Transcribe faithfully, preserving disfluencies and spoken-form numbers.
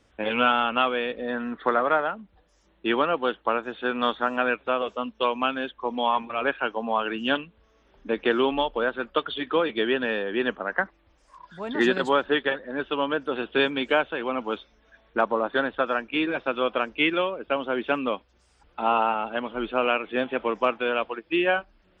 en una nave en Fuenlabrada. Y bueno, pues parece ser nos han alertado tanto a Manes como a Moraleja como a Griñón de que el humo podía ser tóxico y que viene viene para acá. Bueno, y yo te puedo decir que en estos momentos estoy en mi casa y bueno, pues la población está tranquila, está todo tranquilo. Estamos avisando, a, hemos avisado a la residencia por parte de la policía